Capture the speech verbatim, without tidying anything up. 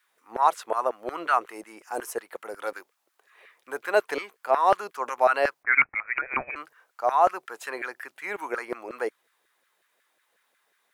March மாதம் மூன்றாம் தேதி அனுசரிக்கப்படுகிறது. இந்த தினத்தில் காது தொடர்பான காது பிரச்சனைகளுக்கு தீர்வுகளையும் முன்வை